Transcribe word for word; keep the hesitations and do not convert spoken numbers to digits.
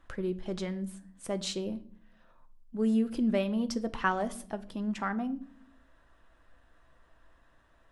pretty pigeons," said she. "Will you convey me to the palace of King Charming?"